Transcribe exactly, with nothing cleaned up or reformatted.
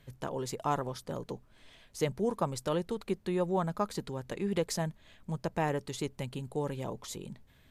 että olisi arvosteltu. Sen purkamista oli tutkittu jo vuonna kaksituhattayhdeksän, mutta päädytty sittenkin korjauksiin.